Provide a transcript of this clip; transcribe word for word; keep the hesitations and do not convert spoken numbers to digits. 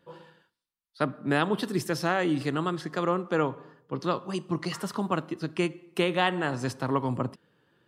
O sea, me da mucha tristeza y dije, no mames, qué cabrón, pero por otro lado, güey, ¿por qué estás compartiendo? O sea, ¿qué, qué ganas de estarlo compartiendo?